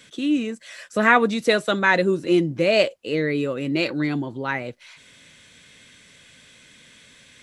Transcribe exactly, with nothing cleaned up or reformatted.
kids. So how would you tell somebody who's in that area or in that realm of life